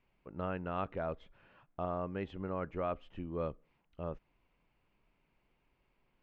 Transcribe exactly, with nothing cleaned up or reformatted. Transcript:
nine knockouts. Uh, Mason Menard drops to uh, uh,